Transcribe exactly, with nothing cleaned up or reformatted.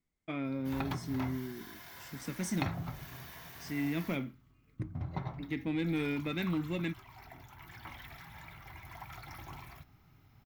Heu, c'est je trouve ça fascinant. C'est incroyable. À quel point même, heu, bah, même on le voit même